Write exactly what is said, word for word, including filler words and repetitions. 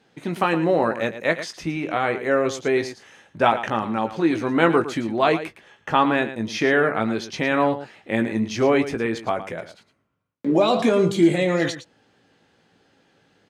You can find more at x t i aerospace dot com. Now, please remember to like, comment, and share on this channel, and enjoy today's podcast. Welcome to Hangar X.